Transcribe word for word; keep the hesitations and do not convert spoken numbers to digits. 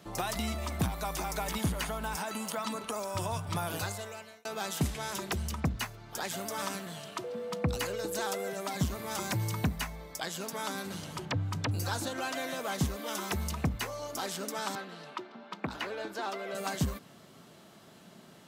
Badi, paka paka di shona hadu dramoto mari. Aselwana bashumani, bashumani. Agelo tawele bashumani, bashumani. Aselwana le bashumani, bashumani. Agelo tawele bashumani.